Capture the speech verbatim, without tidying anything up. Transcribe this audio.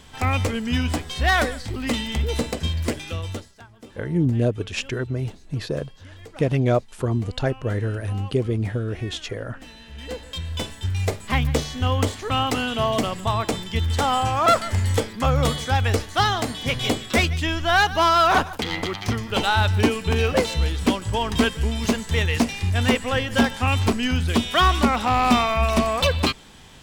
Country music, seriously. You never disturb me, he said, getting up from the typewriter and giving her his chair. Hank Snow strumming on a Martin guitar. Merle Travis thumb picking Kate to the bar. They were true to life hillbillies, raised on cornbread, booze, and Phillies, and they played their country music from their heart.